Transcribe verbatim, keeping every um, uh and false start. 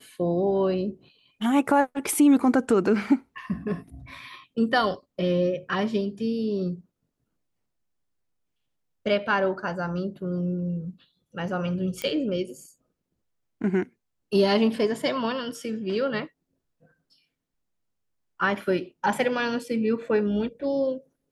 Foi. Ai, claro que sim, me conta tudo. Então, é, a gente preparou o casamento em mais ou menos uns seis meses. Uhum. E a gente fez a cerimônia no civil, né? Ai, foi. A cerimônia no civil foi muito.